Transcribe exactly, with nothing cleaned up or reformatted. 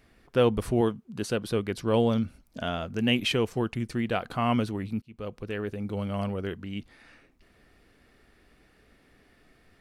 Though before this episode gets rolling, uh, the nate show four two three dot com is where you can keep up with everything going on, whether it be